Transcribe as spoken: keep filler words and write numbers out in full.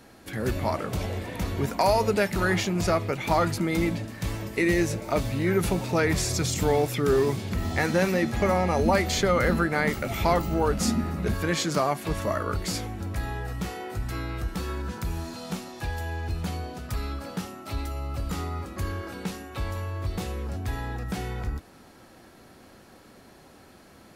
Harry Potter. With all the decorations up at Hogsmeade, it is a beautiful place to stroll through, and then they put on a light show every night at Hogwarts that finishes off with fireworks.